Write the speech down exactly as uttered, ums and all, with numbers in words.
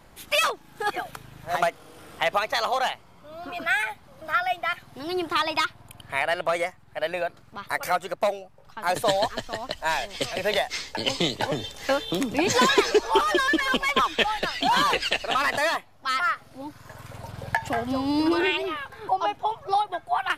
tiêu mày hay phang chạy là hốt này miền na tha lên ta nó nghe nhầm tha lên ta hay đây là bao vậy hay đây lươn à khao chưa cái bông ai số à anh thấy vậy đi lên ôi nó mày bỏng tôi nè nó lại tới rồi bà chồng mày ôm mày phun lôi một con à